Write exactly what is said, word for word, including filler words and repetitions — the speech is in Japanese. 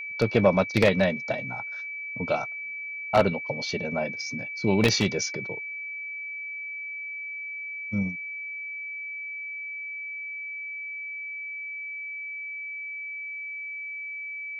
とけば間違いないみたいなのがあるのかもしれないですね。すごい嬉しいですけど。うん。